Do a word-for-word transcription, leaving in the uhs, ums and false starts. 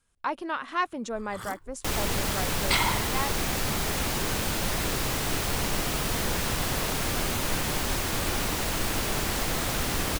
I cannot half enjoy my breakfast because of the right way to look at.